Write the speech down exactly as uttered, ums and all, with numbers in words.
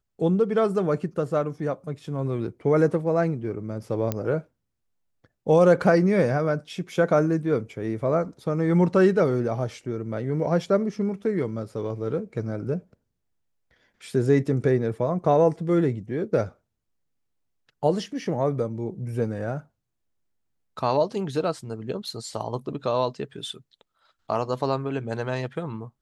Onda biraz da vakit tasarrufu yapmak için olabilir. Tuvalete falan gidiyorum ben sabahları. O ara kaynıyor ya, hemen şipşak hallediyorum çayı falan. Sonra yumurtayı da öyle haşlıyorum ben. Yum haşlanmış yumurta yiyorum ben sabahları genelde. İşte zeytin, peynir falan. Kahvaltı böyle gidiyor da. Alışmışım abi ben bu düzene ya. Kahvaltın güzel aslında biliyor musun? Sağlıklı bir kahvaltı yapıyorsun. Arada falan böyle menemen yapıyor mu?